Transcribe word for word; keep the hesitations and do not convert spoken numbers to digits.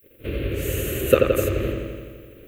Sucks.